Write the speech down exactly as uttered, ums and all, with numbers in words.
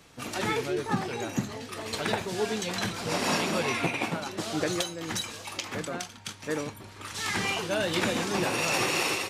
아직 말려 컸어요. 사전에 그 오빈 영인 거리. gần gần gần. Để rồi. Để rồi. Đó là gì là những người nhận rồi.